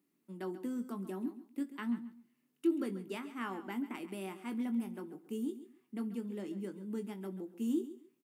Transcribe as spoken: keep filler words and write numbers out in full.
đầu tư con giống, thức ăn. Trung bình giá hào bán tại bè hai mươi lăm nghìn đồng một ký, nông dân lợi nhuận mười nghìn đồng một ký.